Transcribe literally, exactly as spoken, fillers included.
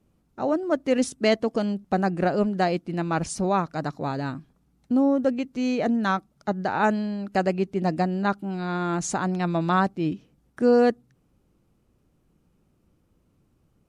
Awan mo ti respeto kung panagraem da iti namarswa kadakwada. No dagiti anak at daan kadagiti naganak nga saan nga mamati. Ket